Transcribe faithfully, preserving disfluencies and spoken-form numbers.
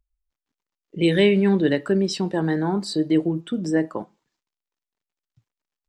Les réunions de la commission permanente se déroulent toutes à Caen.